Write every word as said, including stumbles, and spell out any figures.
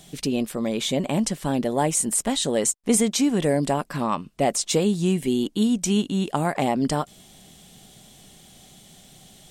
safety information and to find a licensed specialist, visit Juvederm dot com. That's J U V E D E R M dot com.